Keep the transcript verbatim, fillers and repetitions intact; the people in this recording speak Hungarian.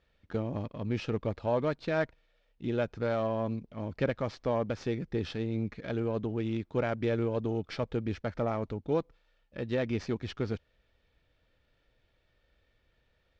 a, a műsorokat hallgatják, illetve a, a kerekasztal beszélgetéseink, előadói, korábbi előadók, stb. Is megtalálhatók ott. Egy egész jó kis közösség.